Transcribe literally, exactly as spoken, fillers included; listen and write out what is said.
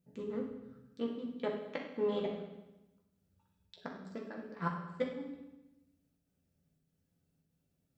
हुँ, हुँ। क्योंकि जब तक मेरा कम से कम थाउज़ेंड